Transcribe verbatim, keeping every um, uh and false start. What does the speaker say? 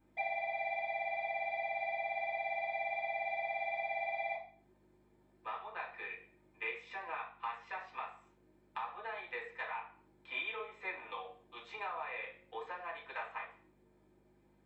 まもなく列車が発車します。危ないですから黄色い線の内側へお下がりください。